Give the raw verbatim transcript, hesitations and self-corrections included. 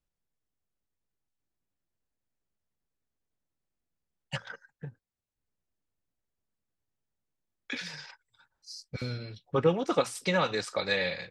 うん。子供とか好きなんですかね。